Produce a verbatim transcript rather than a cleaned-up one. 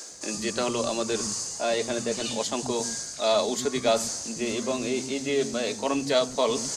যেটা হলো আমাদের এখানে দেখেন অসংখ্য ঔষধি গাছ যে এবং এই যে করমচা ফল